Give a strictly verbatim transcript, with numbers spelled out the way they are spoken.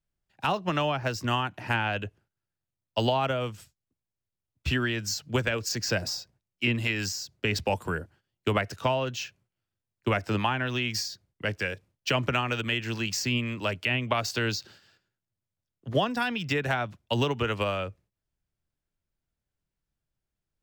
Alek Manoah has not had a lot of periods without success in his baseball career. Go back to college, go back to the minor leagues, back to jumping onto the major league scene like gangbusters. One time he did have a little bit of a